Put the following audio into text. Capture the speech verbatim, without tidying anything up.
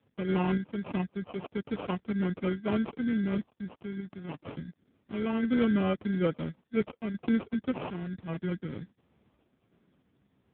Alarm from San Francisco to Sacramento runs in a northeasterly direction along the Northern River, which empties into San Pablo Bay.